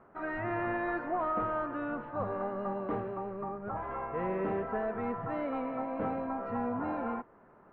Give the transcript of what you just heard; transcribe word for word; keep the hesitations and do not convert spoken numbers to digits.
Is wonderful. It's everything to me.